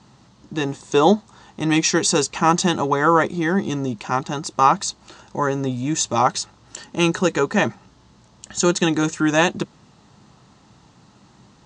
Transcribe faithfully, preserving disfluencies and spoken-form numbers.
then fill, and make sure it says content aware right here in the contents box or in the use box, and click OK. So it's going to go through that.